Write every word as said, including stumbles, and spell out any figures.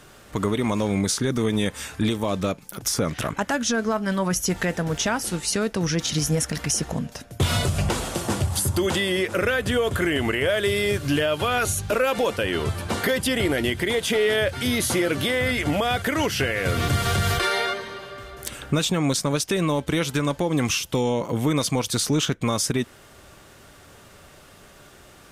Поговорим о новом исследовании Левада-центра. А также главные новости к этому часу. Все это уже через несколько секунд. В студии «Радио Крым Реалии» для вас работают Катерина Некречия и Сергей Макрушин. Начнем мы с новостей, но прежде напомним, что вы нас можете слышать на среднем...